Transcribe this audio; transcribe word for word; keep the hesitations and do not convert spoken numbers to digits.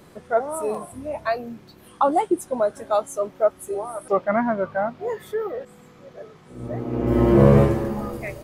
the properties. Wow. Yeah, and I would like you to come and check out some properties. Wow. So can I have your card? Yeah, sure. Okay.